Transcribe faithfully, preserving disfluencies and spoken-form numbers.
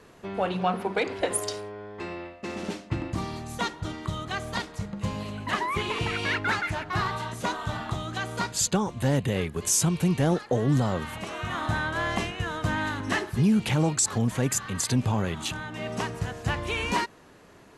What do you want for breakfast? Start their day with something they'll all love. New Kellogg's Cornflakes Instant Porridge.